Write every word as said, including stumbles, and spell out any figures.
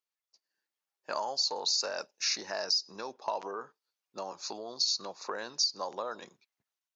He also said she has no power, no influence, no friends, no learning.